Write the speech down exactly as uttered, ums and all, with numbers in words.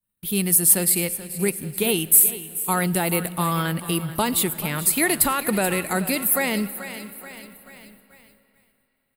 He and his associate, Rick Gates, are indicted on a bunch of counts. Here to talk about it, our good friend